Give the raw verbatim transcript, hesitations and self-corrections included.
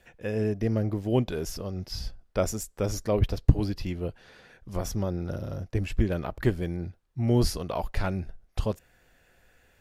äh, den man gewohnt ist. Und das ist, das ist, glaube ich, das Positive, was man äh, dem Spiel dann abgewinnen muss und auch kann. Trotz